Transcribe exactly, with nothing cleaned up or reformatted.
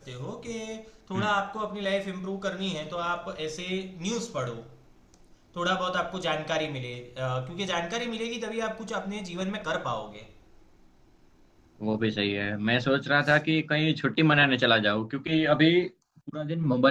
हो कि थोड़ा आपको अपनी लाइफ इंप्रूव करनी है तो आप ऐसे न्यूज़ पढ़ो, थोड़ा बहुत आपको जानकारी मिले, क्योंकि जानकारी मिलेगी तभी आप कुछ अपने जीवन में कर पाओगे। वो भी सही है। मैं सोच रहा था कि कहीं छुट्टी मनाने चला जाऊं, क्योंकि अभी पूरा दिन मोबाइल